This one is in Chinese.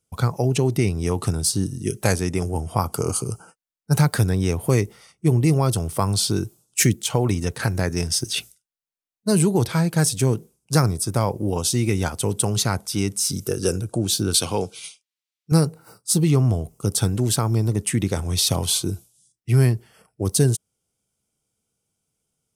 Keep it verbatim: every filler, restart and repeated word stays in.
我看欧洲电影也有可能是有带着一点文化隔阂，那他可能也会用另外一种方式去抽离的看待这件事情。那如果他一开始就让你知道我是一个亚洲中下阶级的人的故事的时候，那是不是有某个程度上面那个距离感会消失？因为我正